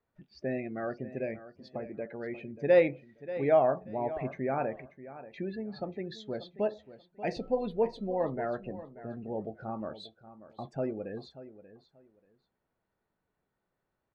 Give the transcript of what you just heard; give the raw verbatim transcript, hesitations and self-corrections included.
Staying American today, despite the decoration. Today, we are, while patriotic, choosing something Swiss. But I suppose what's more American than global commerce? I'll tell you what is.